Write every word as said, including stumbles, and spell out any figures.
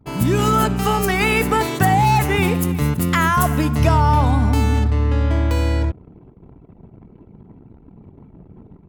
You look for me, but baby, I'll be gone.